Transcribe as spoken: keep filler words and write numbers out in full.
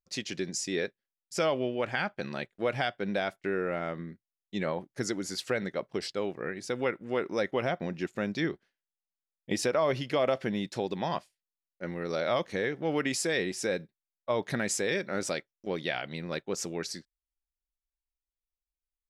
Teacher didn't see it. So, well, what happened? Like, what happened after, um, you know, because it was his friend that got pushed over. He said, what, what, like, what happened? What did your friend do? And he said, oh, he got up and he told him off. And we were like, okay, well, what did he say? He said, oh, can I say it? And I was like, well, yeah, I mean, like, what's the worst?